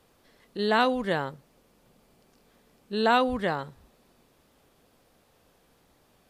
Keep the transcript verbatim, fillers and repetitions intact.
Laura, Laura.